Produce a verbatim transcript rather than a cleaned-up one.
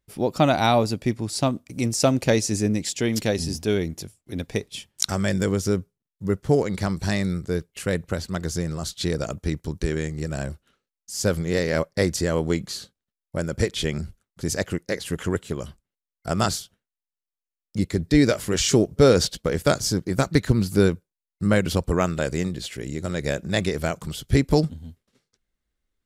What kind of hours are people, some in some cases, in extreme cases, mm. doing to in a pitch? I mean, there was a reporting campaign, the Trade Press magazine last year, that had people doing, you know, seventy-eight, eighty hour weeks when they're pitching, because it's extracurricular. And that's, you could do that for a short burst, but if that's if that becomes the modus operandi of the industry, you're going to get negative outcomes for people. Mm-hmm.